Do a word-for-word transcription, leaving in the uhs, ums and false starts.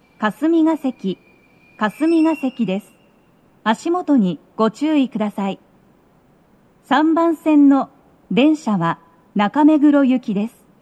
霞が関、霞が関です。足元にご注意ください。さんばん線の電車は中目黒行きです。